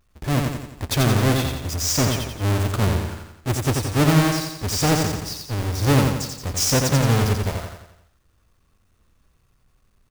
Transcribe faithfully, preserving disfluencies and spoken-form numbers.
Pain, determination is essential to overcome. It's this vigilance, decisiveness, and resilience that sets my minds apart.